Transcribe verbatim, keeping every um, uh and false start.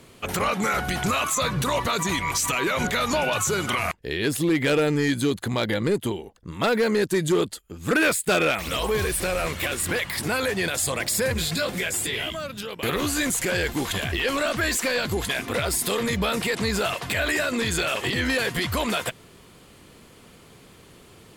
Отрадная пятнадцать дробь один. Стоянка Новоцентра. Если гора не идет к Магомету, Магомет идет в ресторан. Новый ресторан «Казбек» на Ленина сорок семь ждет гостей. Грузинская кухня, европейская кухня, просторный банкетный зал, кальянный зал и ви ай пи-комната.